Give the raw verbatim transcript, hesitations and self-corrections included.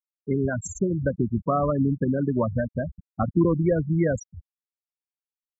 en la celda que ocupaba en un penal de Oaxaca, Arturo Díaz Díaz